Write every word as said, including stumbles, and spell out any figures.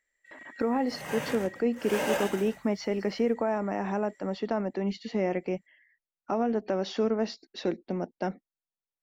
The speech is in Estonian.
Rohelised kutsuvad kõiki Riigikogu liikmeid selga sirgu ajama ja hääletama südametunnistuse järgi, avaldatavast survest sõltumata.